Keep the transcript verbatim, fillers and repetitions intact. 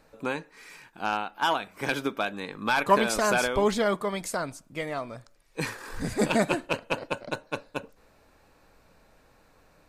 Uh, ale každopádne Mark Comic Sans, Sarev... používajú Comic Sans, geniálne.